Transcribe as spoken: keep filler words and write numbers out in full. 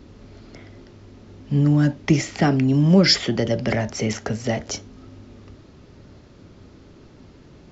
Ну а ты сам не можешь сюда добраться и сказать.